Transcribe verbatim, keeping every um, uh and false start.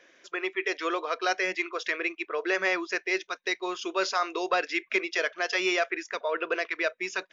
benefit है, जो लोग हकलाते हैं, जिनको स्टैमरिंग की प्रॉब्लम है, उसे तेज पत्ते को सुबह शाम दो बार जीभ के नीचे रखना चाहिए या फिर इसका पाउडर बना के भी आप पी सकते